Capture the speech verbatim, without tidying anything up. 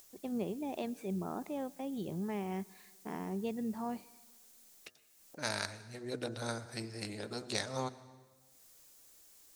Em nghĩ là em sẽ mở theo cái diện mà à, gia đình thôi. À, em gia đình ha, thì thì đơn giản thôi.